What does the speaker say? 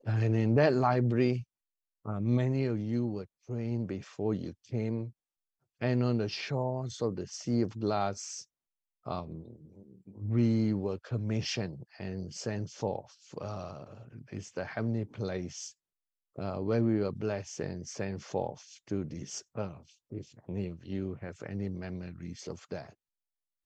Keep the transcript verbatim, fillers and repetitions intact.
And in that library, uh, many of you were trained before you came. And on the shores of the Sea of Glass, um, we were commissioned and sent forth. Uh, this is the heavenly place uh, where we were blessed and sent forth to this earth, if any of you have any memories of that.